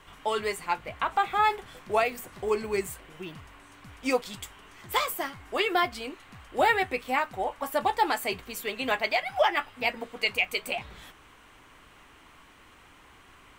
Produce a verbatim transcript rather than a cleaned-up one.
always have the upper hand, wives always win. Hiyo kitu. Sasa, we imagine wewe peke yako kwa sababu hata ma side piece wengine watajaribu wanajaribu kutetea tetea.